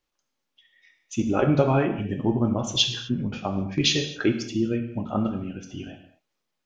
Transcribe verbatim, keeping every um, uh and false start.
Sie bleiben dabei in den oberen Wasserschichten und fangen Fische, Krebstiere und andere Meerestiere.